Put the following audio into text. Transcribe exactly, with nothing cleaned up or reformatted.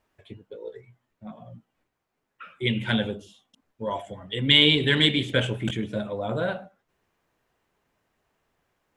capability um, in kind of its raw form. It may, there may be special features that allow that.